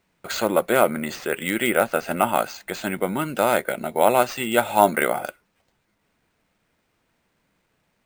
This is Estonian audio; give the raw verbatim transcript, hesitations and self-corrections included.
Tahaks olla peaminister Jüri Ratase nahas, kes on juba mõnda aega nagu alasi ja haamri vahel.